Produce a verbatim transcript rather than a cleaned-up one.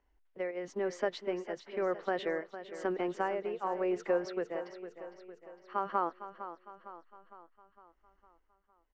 There is no such thing as pure pleasure, some anxiety always goes with it. Ha ha.